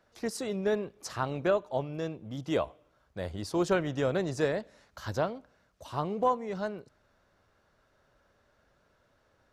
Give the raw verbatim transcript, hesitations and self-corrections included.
킬 수 있는 장벽 없는 미디어. 네, 이 소셜 미디어는 이제 가장 광범위한